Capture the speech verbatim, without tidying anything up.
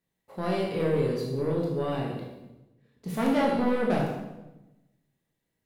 quiet areas worldwide. To find out more about